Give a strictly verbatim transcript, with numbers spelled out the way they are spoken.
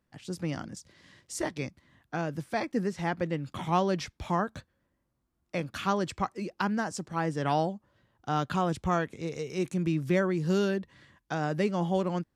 Let's be honest. Second, uh, the fact that this happened in College Park and College Park, I'm not surprised at all. Uh, College Park, it, it can be very hood. Uh, they gonna hold on